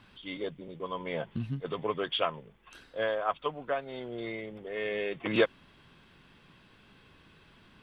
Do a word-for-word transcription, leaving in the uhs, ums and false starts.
και για την οικονομία mm-hmm. για το πρώτο εξάμηνο. Ε, αυτό που κάνει ε, τη διαφορά